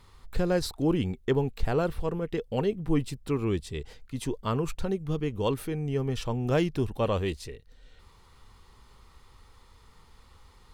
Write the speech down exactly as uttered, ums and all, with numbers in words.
খেলায় স্কোরিং এবং খেলার ফর্ম্যাটে অনেক বৈচিত্র্য রয়েছে, কিছু আনুষ্ঠানিকভাবে গল্ফের নিয়মে সংজ্ঞায়িত করা হয়েছে।